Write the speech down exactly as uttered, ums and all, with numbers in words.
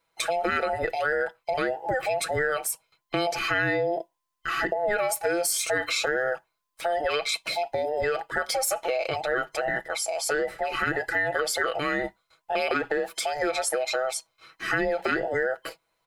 to meeting Hitler, I'm working towards, and how, what is the structure for which people would participate in direct democracy. So if we had a Congress right now, made up of two legislatures, how would that work?